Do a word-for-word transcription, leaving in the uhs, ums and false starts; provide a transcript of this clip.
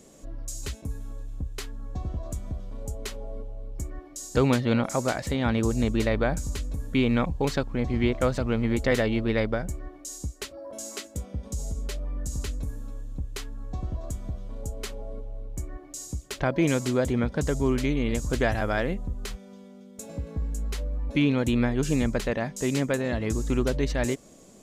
သုံးမယ်ဆိုရင်တော့အောက်ကအစိမ်းရောင်လေးကိုနှိပ်ပေးလိုက်ပါပြီးရင်တော့ဖုန်းဆက်ခရင်ဖြစ်ဖြစ်လော့ဆက်ခရင်ဖြစ်ဖြစ်ကြိုက်တာရွေးပေးလိုက်ပါဒါပြီးရင်တော့သူကဒီမှာ category လေးတွေနဲ့ခွဲပြထားပါတယ်ပြီးရင်တော့ဒီမှာရုပ်ရှင်နဲ့ပတ်သက်တာဂိမ်းနဲ့ပတ်သက်တာတွေကိုသူတို့ကသိချာလေး